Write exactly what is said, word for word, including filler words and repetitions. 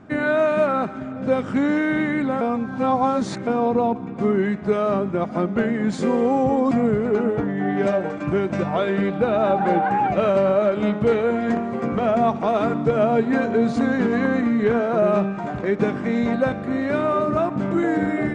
يا دخيل انت عسى ربي تنحمي سوريا تدعي لامد قلبي ما حدا يأذيا دخيلك يا ربي.